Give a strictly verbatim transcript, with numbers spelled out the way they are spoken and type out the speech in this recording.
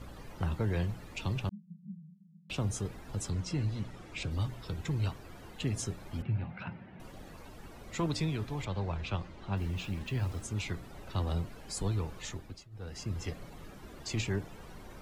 哪个人常常？上次他曾建议什么很重要，这次一定要看。说不清有多少的晚上，哈林是以这样的姿势看完所有数不清的信件。其实